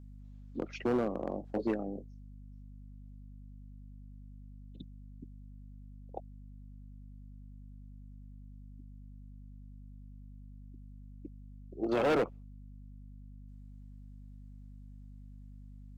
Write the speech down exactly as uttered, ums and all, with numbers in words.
برشلونة فظيعة يعني. ظاهرة